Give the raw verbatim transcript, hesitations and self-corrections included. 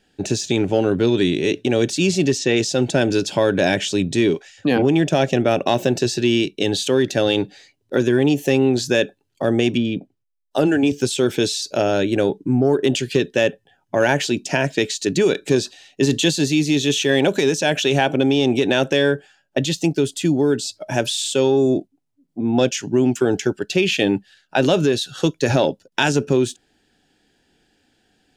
authenticity and vulnerability. It, you know, it's easy to say, sometimes it's hard to actually do. Yeah. When you're talking about authenticity in storytelling, are there any things that are maybe underneath the surface, uh, you know, more intricate that are actually tactics to do it? Because is it just as easy as just sharing, okay, this actually happened to me, and getting out there? I just think those two words have so much room for interpretation. I love this hook to help, as opposed to